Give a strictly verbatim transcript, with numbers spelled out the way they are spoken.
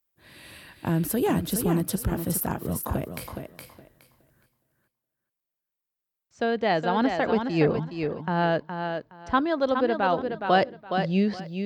Um, so yeah, um, just so wanted yeah, to just preface wanted to that, preface real, that quick. real quick. So Des, so I want to start, start with you. With you. Uh, uh, tell me a little bit about, about what, what you you.